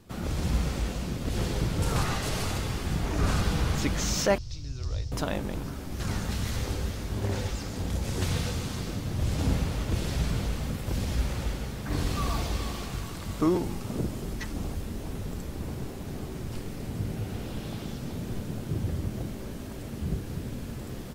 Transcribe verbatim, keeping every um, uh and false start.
It's exactly the right timing. Boom.